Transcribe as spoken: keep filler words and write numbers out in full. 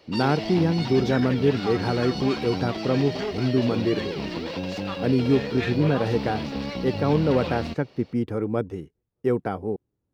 नार्तियाङ दुर्गा मन्दिर मेघालयको एउटा प्रमुख हिन्दू मन्दिर हो अनि यो पृथ्वीमा रहेका एकाउन्नवटा शक्तिपीठहरूमध्ये एउटा हो।